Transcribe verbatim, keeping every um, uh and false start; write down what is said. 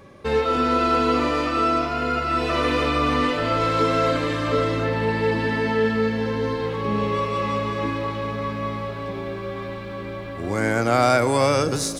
When I was